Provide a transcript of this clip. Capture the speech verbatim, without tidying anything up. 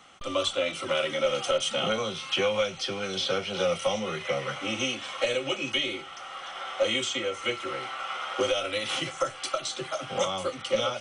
The Mustangs from adding another touchdown. It was Joe had two interceptions and a fumble recovery. Mm-hmm. And it wouldn't be a U C F victory without an eighty-yard touchdown wow. from Kevin. Not